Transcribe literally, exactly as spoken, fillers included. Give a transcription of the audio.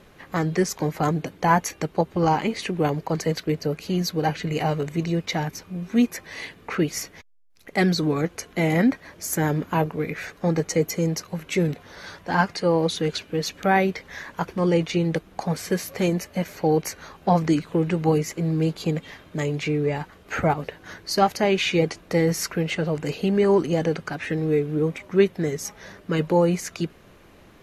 and this confirmed that the popular Instagram content creator Keys would actually have a video chat with Chris Hemsworth and Sam Hargrave on the thirteenth of June. The actor also expressed pride, acknowledging the consistent efforts of the Ikorodu boys in making Nigeria proud. So after he shared this screenshot of the email, he added a caption where he wrote, "Greatness, my boys keep